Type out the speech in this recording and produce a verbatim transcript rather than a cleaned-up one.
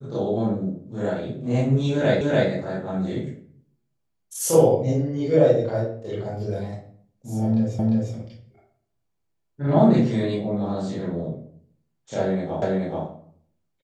とお盆ぐらい、年にぐらいぐらいで帰る感じ？そう、年にぐらいで帰ってる感じだね。うサムタイサムタイサムタイ。ん。なんで急にこんな話でもし始めた、始めた。